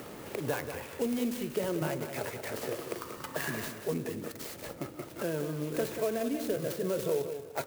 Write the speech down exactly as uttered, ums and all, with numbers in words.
Danke. Und nehmen Sie gern meine Kaffeetasse. Sie ist unbenutzt. ähm, das Fräulein Lisa, das ist immer so